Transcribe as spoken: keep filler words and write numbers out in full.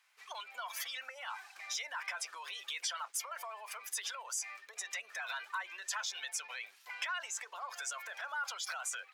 Und noch viel mehr. Je nach Kategorie geht's schon ab zwölf Euro fünfzig los. Bitte denkt daran, eigene Taschen mitzubringen. Kalis Gebrauchtes auf der Permatostraße.